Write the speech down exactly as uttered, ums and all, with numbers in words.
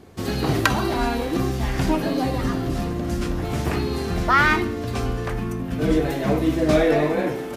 Ba. Đưa này nhậu đi chơi hơi được không á?